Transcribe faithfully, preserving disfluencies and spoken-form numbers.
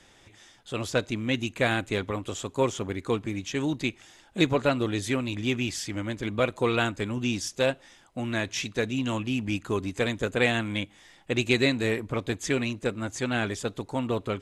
Sono stati medicati al pronto soccorso per i colpi ricevuti, riportando lesioni lievissime, mentre il barcollante nudista, un cittadino libico di trentatré anni, richiedente protezione internazionale, è stato condotto al